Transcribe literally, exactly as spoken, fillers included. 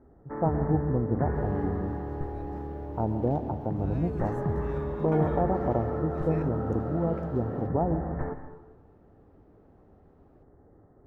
sanggup menggerakkan bumi, Anda akan menemukan bahwa orang-orang Kristen yang berbuat yang terbaik